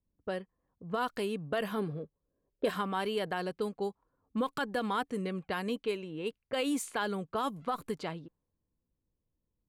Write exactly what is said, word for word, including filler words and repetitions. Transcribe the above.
پر واقعی برہم ہوں کہ ہماری عدالتوں کو مقدمات نمٹانے کے لیے کئی سالوں کا وقت چاہیے۔